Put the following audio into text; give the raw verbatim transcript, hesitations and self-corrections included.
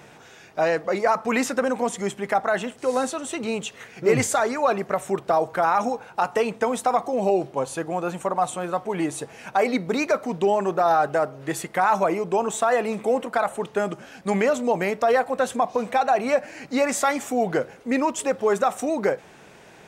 É, e a polícia também não conseguiu explicar pra gente, porque o lance era o seguinte, hum. ele saiu ali pra furtar o carro, até então estava com roupa, segundo as informações da polícia. Aí ele briga com o dono da, da, desse carro, aí o dono sai ali, encontra o cara furtando no mesmo momento, aí acontece uma pancadaria e ele sai em fuga. Minutos depois da fuga,